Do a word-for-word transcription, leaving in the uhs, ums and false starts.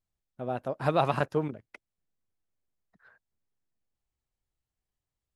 هبقى هبقى ابعتهم لك.